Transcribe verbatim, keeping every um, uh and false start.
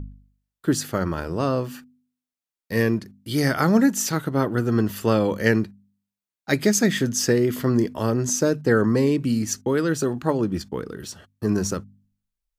Crucify My Love. And yeah, I wanted to talk about rhythm and flow, and I guess I should say from the onset, there may be spoilers. There will probably be spoilers in this up